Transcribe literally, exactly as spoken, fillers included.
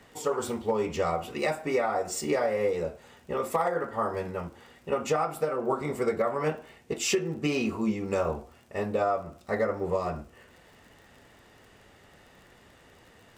service employee jobs, the F B I, the C I A, the you know the fire department, um, you know jobs that are working for the government. It shouldn't be who you know. And um, I got to move on.